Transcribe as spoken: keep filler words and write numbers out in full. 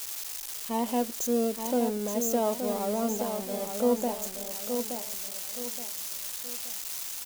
I have to turn myself around and go back, go back, go back, go back.